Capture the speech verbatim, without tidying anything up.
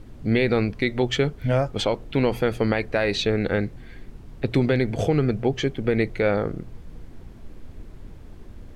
meer dan kickboksen. Ja. Was al, toen al fan van Mike Tyson. En, en toen ben ik begonnen met boksen. Toen ben ik... Uh,